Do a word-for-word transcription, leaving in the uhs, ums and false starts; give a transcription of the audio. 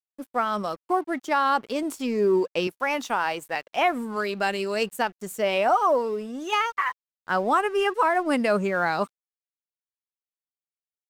from a corporate job into a franchise that everybody wakes up to say, oh, yeah, I want to be a part of Window Hero.